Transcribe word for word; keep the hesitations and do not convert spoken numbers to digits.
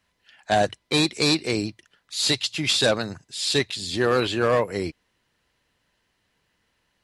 at eight eight eight, six two seven, six zero zero eight.